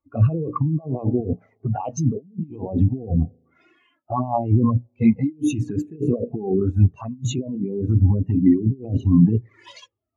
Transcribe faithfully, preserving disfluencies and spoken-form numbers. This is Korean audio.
그러니까 하루가 금방 가고 또 낮이 너무 길어가지고 아 이게 막 이럴 수 있어요. 스트레스 받고 그래서 밤 시간을 이용해서 누구한테 이렇게 요구를 하시는데